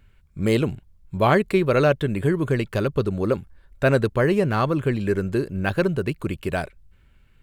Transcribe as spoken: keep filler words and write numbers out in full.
மேலும், வாழ்க்கை வரலாற்று நிகழ்வுகளைக் கலப்பது மூலம் தனது பழைய நாவல்களிலிருந்து நகர்ந்ததைக் குறிக்கிறார்.